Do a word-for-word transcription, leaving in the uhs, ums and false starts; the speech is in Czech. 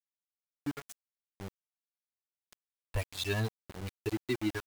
Takže některé ty výroky